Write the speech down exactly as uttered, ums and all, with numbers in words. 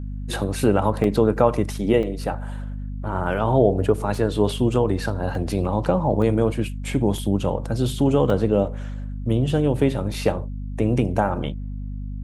城市，然后可以坐个高铁体验一下啊。然后我们就发现说苏州离上海很近，然后刚好我也没有去去过苏州，但是苏州的这个名声又非常响，鼎鼎大名。